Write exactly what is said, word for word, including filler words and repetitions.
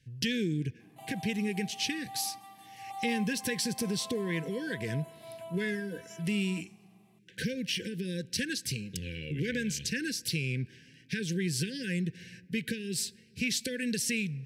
dude competing against chicks. And this takes us to the story in Oregon where the coach of a tennis team, oh, women's yeah. tennis team, has resigned because he's starting to see